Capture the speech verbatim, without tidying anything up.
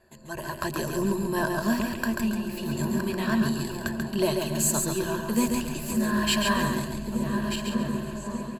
المرأة قد يظن ما غارقتين في نوم عميق، لكن الصغيرة ذات الاثنى عشر عاما